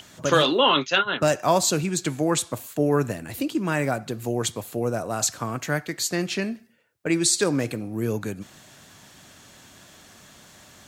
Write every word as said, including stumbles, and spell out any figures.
But For he, a long time. But also, he was divorced before then. I think he might have got divorced before that last contract extension, but he was still making real good.